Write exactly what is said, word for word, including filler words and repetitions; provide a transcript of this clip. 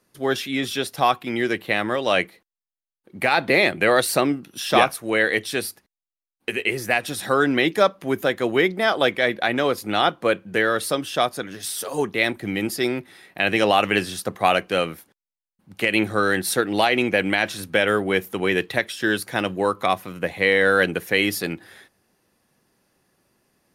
where she is just talking near the camera, like, goddamn, there are some shots yeah. where it's just, is that just her in makeup with like a wig now? Like, I, I know it's not, but there are some shots that are just so damn convincing. And I think a lot of it is just the product of getting her in certain lighting that matches better with the way the textures kind of work off of the hair and the face. And